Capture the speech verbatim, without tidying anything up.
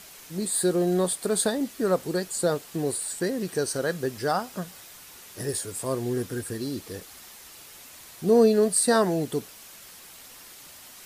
Vissero il nostro esempio, la purezza atmosferica sarebbe già e le sue formule preferite. Noi non siamo utopisti.